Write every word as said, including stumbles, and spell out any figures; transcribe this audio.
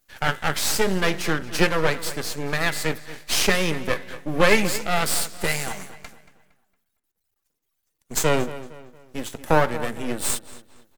Our, our sin nature generates this massive shame that weighs us down. And so he's departed and he is